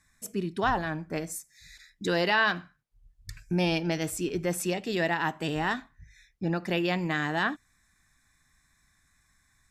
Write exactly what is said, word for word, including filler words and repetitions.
espiritual antes. Yo era, me, me decía, decía que yo era atea, yo no creía en nada.